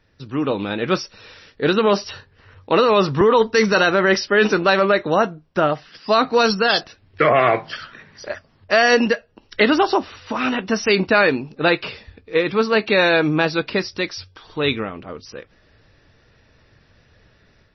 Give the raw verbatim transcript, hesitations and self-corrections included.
It was brutal, man. It was, it was the most, one of the most brutal things that I've ever experienced in life. I'm like, what the fuck was that? Stop. And it was also fun at the same time. Like, it was like a masochistic playground, I would say.